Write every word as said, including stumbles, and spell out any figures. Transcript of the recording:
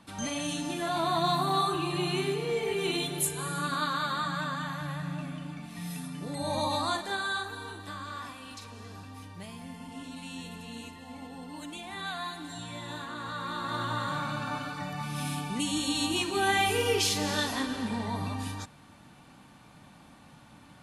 没有云彩，我等待着美丽姑娘呀，你为什么